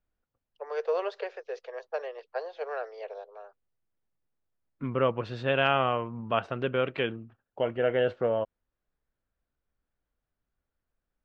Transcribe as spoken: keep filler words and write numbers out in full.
Como que todos los K F Cs que no están en España son una mierda, hermano. Bro, pues ese era bastante peor que el- cualquiera que hayas probado.